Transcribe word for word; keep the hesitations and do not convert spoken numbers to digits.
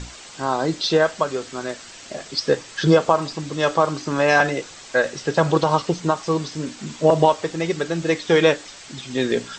Ha, hiç şey yapma diyorsun hani e, işte şunu yapar mısın bunu yapar mısın veya yani e, işte sen burada haklısın haksız mısın o muhabbetine girmeden direkt söyle düşünce diyor.